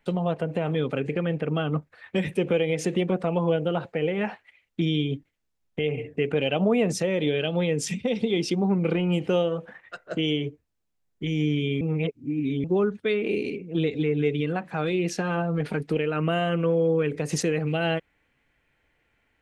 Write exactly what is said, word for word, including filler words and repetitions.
somos bastante amigos, prácticamente hermanos, este, pero en ese tiempo estábamos jugando las peleas y, este, pero era muy en serio, era muy en serio, hicimos un ring y todo, y, y, y golpe le, le, le di en la cabeza, me fracturé la mano, él casi se desmaya.